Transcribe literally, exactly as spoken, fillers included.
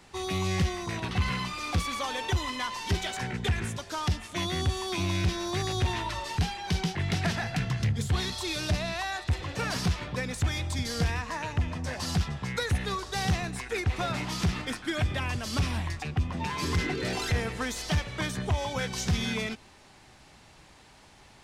This is all you do now. You just dance the kung fu. You sway to your left, then you sway to your right. This new dance, people, is pure dynamite. Every step is poetry and